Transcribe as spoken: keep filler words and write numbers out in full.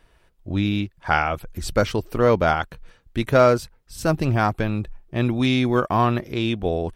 we have a special throwback because something happened and we were unable